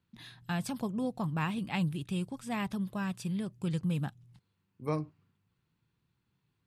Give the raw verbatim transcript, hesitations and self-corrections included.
à, trong cuộc đua quảng bá hình ảnh vị thế quốc gia thông qua chiến lược quyền lực mềm ạ? Vâng.